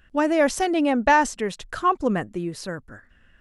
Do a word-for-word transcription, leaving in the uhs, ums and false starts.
why they are sending ambassadors to compliment the usurper.